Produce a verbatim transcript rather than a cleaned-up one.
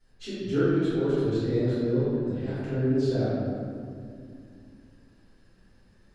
Chip jerked his horse to a standstill and half turned in the saddle.